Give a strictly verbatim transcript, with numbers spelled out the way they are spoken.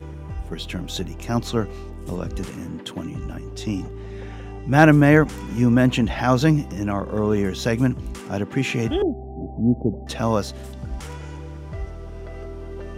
first-term city councilor, elected in twenty nineteen. Madam Mayor, you mentioned housing in our earlier segment. I'd appreciate mm. if you could tell us